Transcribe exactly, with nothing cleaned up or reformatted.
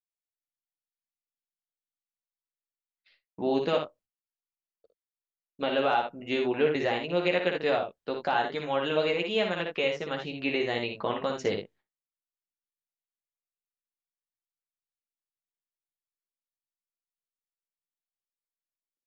वो तो मतलब आप जो बोलो डिजाइनिंग वगैरह करते हो आप, तो कार के मॉडल वगैरह की, या मतलब कैसे मशीन की डिजाइनिंग कौन कौन से?